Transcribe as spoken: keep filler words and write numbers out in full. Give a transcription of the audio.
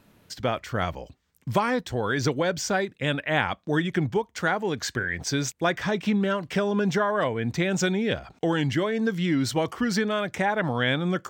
About travel. Viator is a website and app where you can book travel experiences like hiking Mount Kilimanjaro in Tanzania or enjoying the views while cruising on a catamaran in the